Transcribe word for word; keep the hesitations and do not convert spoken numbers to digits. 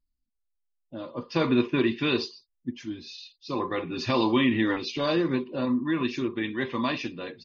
uh, October the thirty-first, which was celebrated as Halloween here in Australia, but um, really should have been Reformation Day. It was